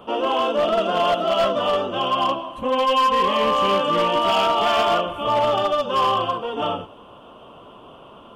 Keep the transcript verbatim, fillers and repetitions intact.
La la la la la la la. Traditions will die. La la la la la.